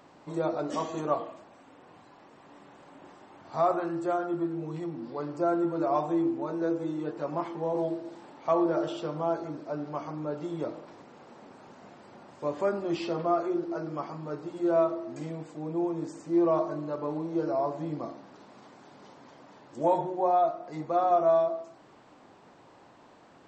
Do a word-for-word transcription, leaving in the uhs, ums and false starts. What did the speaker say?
الأطرة. هذا الجانب المهم والجانب العظيم والذي يتمحور حول الشمائل المحمدية. ففن الشمائل المحمدية من فنون السيرة النبوية العظيمة، وهو عبارة